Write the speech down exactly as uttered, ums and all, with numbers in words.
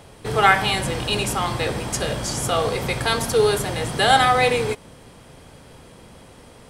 We put our hands in any song that we touch. So if it comes to us and it's done already, we